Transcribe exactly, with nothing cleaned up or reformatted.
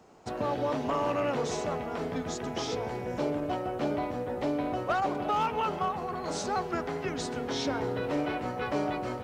One morning and the sun refused to shine. Well, I was born one morning and the sun refused to shine.